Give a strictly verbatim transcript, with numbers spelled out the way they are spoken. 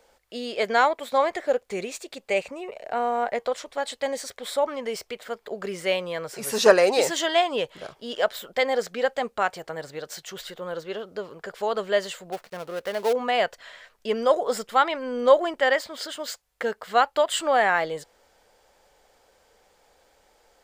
И една от основните характеристики техни а, е точно това, че те не са способни да изпитват огризения на съвестта. И съжаление. И съжаление. Да. И абс... те не разбират емпатията, не разбират съчувствието, не разбират да... какво е да влезеш в обувките на другия. Те не го умеят. И е много... затова ми е много интересно всъщност каква точно е Айлин.